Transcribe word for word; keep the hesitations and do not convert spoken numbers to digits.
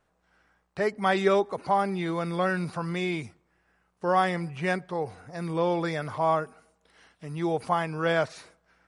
Take my yoke upon you and learn from me, for I am gentle and lowly in heart, and you will find rest